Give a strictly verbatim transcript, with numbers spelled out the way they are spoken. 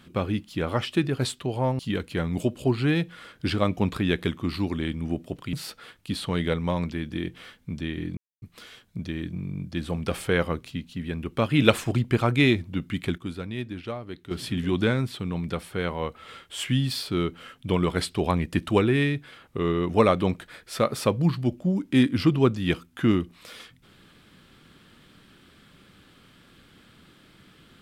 Paris qui a racheté des restaurants, qui a, qui a un gros projet. J'ai rencontré il y a quelques jours les nouveaux propriétaires qui sont également des, des, des, des, des hommes d'affaires qui, qui viennent de Paris. Laforie-Perraguet, depuis quelques années déjà, avec Silvio Dens, un homme d'affaires suisse euh, dont le restaurant est étoilé. Euh, voilà, donc ça, ça bouge beaucoup et je dois dire que